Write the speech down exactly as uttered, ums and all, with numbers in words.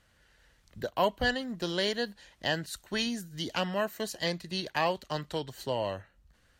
The opening dilated and squeezed the amorphous entity out onto the floor.